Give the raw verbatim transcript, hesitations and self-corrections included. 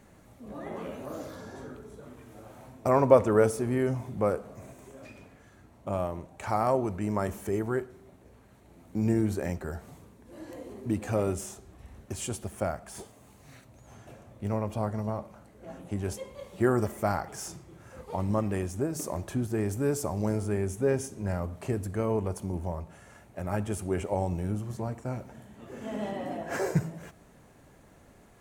I don't know about the rest of you, but um, Kyle would be my favorite news anchor because it's just the facts. You know what I'm talking about? He just, here are the facts. On Monday is this, on Tuesday is this, on Wednesday is this. Now kids go, let's move on. And I just wish all news was like that.